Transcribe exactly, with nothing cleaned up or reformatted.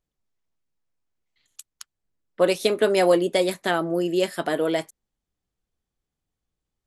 Por ejemplo, mi abuelita ya estaba muy vieja, paró la